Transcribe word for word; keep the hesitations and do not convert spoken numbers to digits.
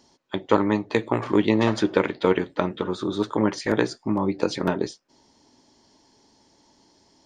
Actualmente confluyen en su territorio tanto los usos comerciales como habitacionales.